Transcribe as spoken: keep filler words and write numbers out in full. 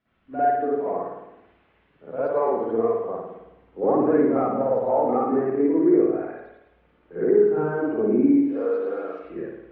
Back to the farm. That's always been up front. One thing about Boss Hog not many people realize. There is times when he's just a shit.